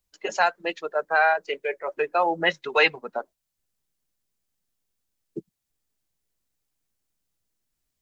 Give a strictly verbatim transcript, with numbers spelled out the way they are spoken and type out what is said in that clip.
उसके साथ मैच होता था चैंपियन ट्रॉफी का, वो मैच दुबई में होता था।